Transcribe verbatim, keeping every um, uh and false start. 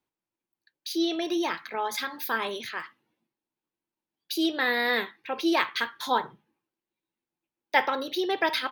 พี่ไม่ได้อยากรอช่างไฟค่ะพี่มาเพราะพี่อยากพักผ่อนแต่ตอนนี้พี่ไม่ประทับ